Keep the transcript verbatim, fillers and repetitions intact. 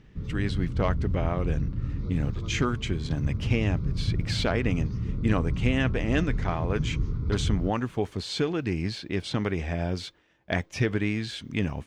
As we've talked about, and you know, the churches and the camp, it's exciting. And you know, the camp and the college, there's some wonderful facilities if somebody has activities, you know,